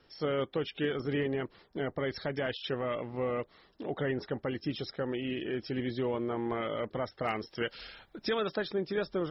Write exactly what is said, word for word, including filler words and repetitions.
С точки зрения происходящего в украинском политическом и телевизионном пространстве. Тема достаточно интересная уже.